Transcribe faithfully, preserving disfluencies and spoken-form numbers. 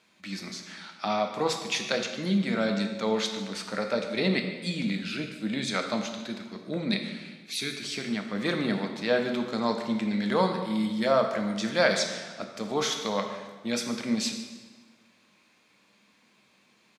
бизнес, а просто читать книги ради того, чтобы скоротать время или жить в иллюзию о том, что ты такой умный, все это херня. Поверь мне, вот я веду канал «Книги на миллион», и я прям удивляюсь от того, что я смотрю на себя.